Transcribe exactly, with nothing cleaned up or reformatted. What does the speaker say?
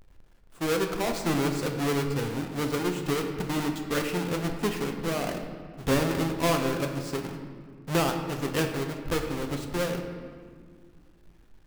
for the costliness of the entertainment was understood to be an expression of official pride, done in honor of the city, not as an effort of personal display.